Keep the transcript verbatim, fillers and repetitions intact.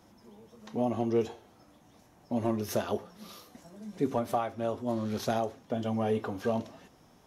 one hundred, one hundred thou. two point five mil, one hundred thou, depends on where you come from.